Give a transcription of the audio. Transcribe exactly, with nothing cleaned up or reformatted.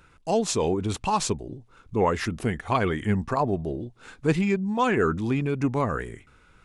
Also, it is possible, though I should think highly improbable, that he admired Lena du Barry.